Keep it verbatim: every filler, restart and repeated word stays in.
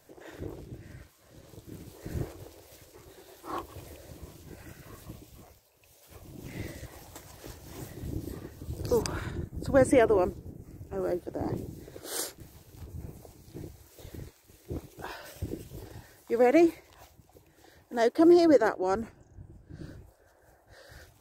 Oh, so where's the other one? Oh, over there. You ready? No, come here with that one.